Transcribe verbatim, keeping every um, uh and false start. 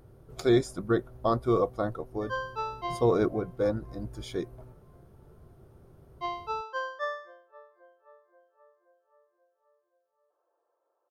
Place the brick onto a plank of wood so it would bend into shape.